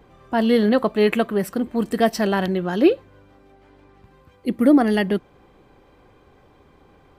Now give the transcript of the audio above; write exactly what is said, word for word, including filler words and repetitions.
పల్లీలని ఒక ప్లేట్లోకి వేసుకొని పూర్తిగా చల్లారనివ్వాలి. ఇప్పుడు మన లడ్డు